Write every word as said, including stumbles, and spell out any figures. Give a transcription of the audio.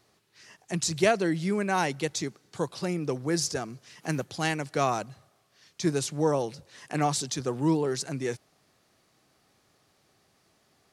And together, you and I get to proclaim the wisdom and the plan of God to this world and also to the rulers and the